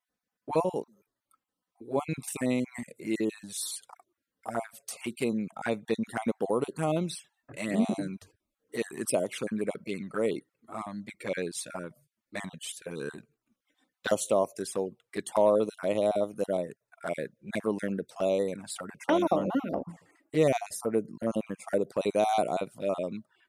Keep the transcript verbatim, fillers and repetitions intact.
Well, one thing is I've taken, I've been kind of bored at times, and it, it's actually ended up being great um, because I've managed to dust off this old guitar that I have that I, I never learned to play, and I started trying oh, to learn. Wow. Yeah, I started learning to try to play that. I've um,